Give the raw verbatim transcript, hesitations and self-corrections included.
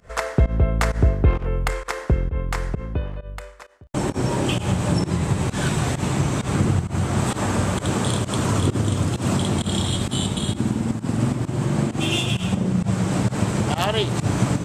Howdy.